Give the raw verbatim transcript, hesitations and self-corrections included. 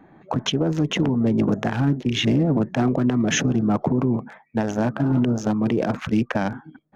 Ku kibazo cy'ubumenyi budahagije butangwa n'amashuri makuru na za kaminuza muri Afurika